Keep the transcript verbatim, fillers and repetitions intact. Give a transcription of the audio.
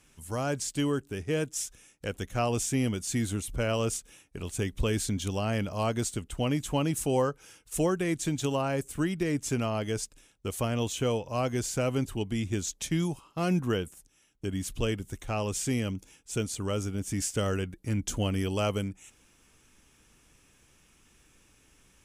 of Rod Stewart, The Hits, at the Coliseum at Caesars Palace. It'll take place in July and August of twenty twenty-four. Four dates in July, three dates in August. The final show, August seventh, will be his two hundredth that he's played at the Coliseum since the residency started in twenty eleven.